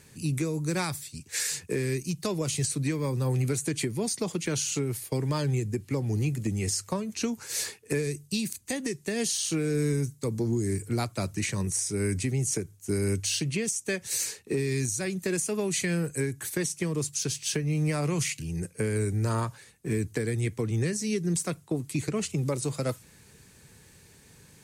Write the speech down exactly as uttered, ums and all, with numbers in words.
i geografii. I to właśnie studiował na Uniwersytecie w Oslo, chociaż formalnie dyplomu nigdy nie skończył. I wtedy też, to były lata tysiąc dziewięćset trzydzieste, zainteresował się kwestią rozprzestrzenienia roślin na terenie Polinezji. Jednym z takich roślin bardzo charakterystycznych